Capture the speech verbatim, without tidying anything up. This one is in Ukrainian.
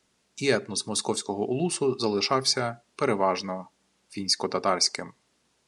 І етнос московського улусу залишався переважно фінсько-татарським